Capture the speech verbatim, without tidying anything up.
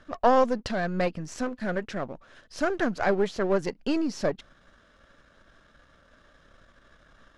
all the time making some kind of trouble. Sometimes I wish there wasn't any such